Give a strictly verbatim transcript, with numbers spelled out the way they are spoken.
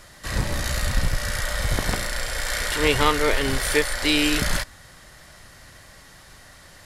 three hundred fifty